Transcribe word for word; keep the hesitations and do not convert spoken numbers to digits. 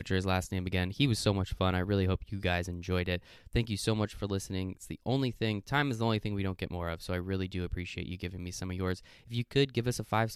butcher his last name again. He was so much fun. I really hope you guys enjoyed it. Thank you so much for listening. It's the only thing, time is the only thing we don't get more of, so I really do appreciate you giving me some of yours. If you could, give us a five